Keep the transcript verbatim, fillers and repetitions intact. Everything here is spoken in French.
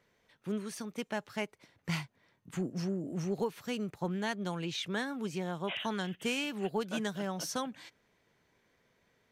Vous ne vous sentez pas prête ? Bah, vous, vous, vous referez une promenade dans les chemins, vous irez reprendre un thé, vous redînerez ensemble.